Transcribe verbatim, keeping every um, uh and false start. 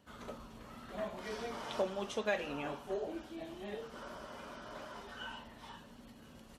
con mucho cariño.